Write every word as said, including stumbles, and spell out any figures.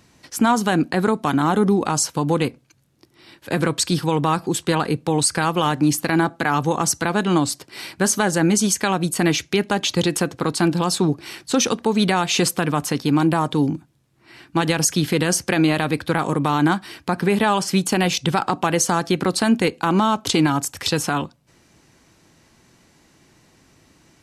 s názvem Evropa národů a svobody. V evropských volbách uspěla i polská vládní strana Právo a spravedlnost. Ve své zemi získala více než čtyřicet pět procent hlasů, což odpovídá dvaceti šesti mandátům. Maďarský Fidesz premiéra Viktora Orbána pak vyhrál s více než padesát dva procent a má třináct křesel.